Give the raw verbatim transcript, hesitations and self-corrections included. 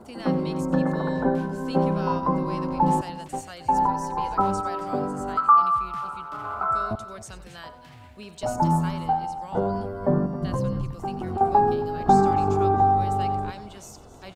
thing that makes people think about the way that we've decided that society is supposed to be, like what's right or wrong in society. And if you if you go towards something that we've just decided is wrong, that's when people think you're provoking and like starting trouble. Whereas like I'm just I